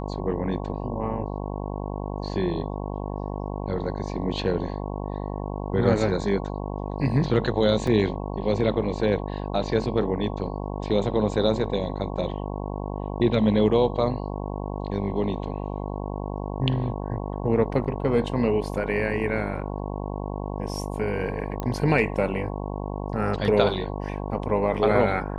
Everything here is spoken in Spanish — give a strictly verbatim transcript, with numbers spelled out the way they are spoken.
Súper bonito. Wow. Sí, la verdad que sí, muy chévere. La Pero así, verdad. así, Ujú. espero que puedas ir y puedas ir a conocer. Asia es súper bonito. Si vas a conocer Asia, te va a encantar. Y también Europa, es muy bonito. Mm, ok. Europa creo que de hecho me gustaría ir a, este, ¿cómo se llama? Italia. A A probar, Italia, a probar a Roma. la,